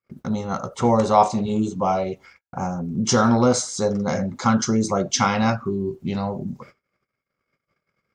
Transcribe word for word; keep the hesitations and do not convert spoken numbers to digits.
I mean, uh, Tor is often used by um, journalists in, in countries like China who, you know,